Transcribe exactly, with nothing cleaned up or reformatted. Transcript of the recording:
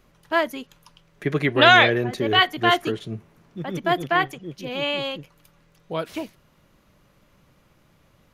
Birdie. People keep running no. right into birdie, birdie, this birdie. person. Birdie, birdie, birdie. Jake. What? Jake.